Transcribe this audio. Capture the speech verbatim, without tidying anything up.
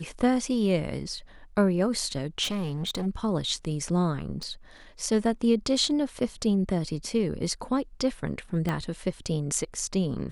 thirty years, Ariosto changed and polished these lines, so that the edition of fifteen thirty-two is quite different from that of fifteen sixteen.